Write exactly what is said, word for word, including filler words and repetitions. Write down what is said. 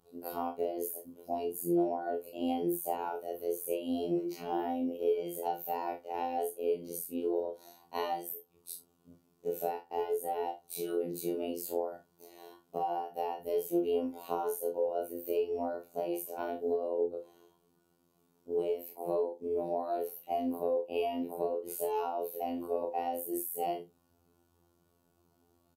Compass points north and south at the same time is a fact as indisputable as the fact as that two and two makes four. But that this would be impossible if the thing were placed on a globe with, quote, north, end quote, and, quote, south, end quote, as the center.